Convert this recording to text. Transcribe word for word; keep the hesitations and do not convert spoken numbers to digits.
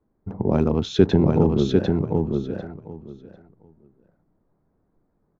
while I was sitting while I was sitting over there.